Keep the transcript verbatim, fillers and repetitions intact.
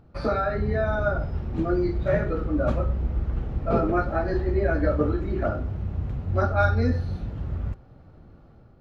Saya saya berpendapat uh, Mas Anies ini agak berlebihan. Mas Anies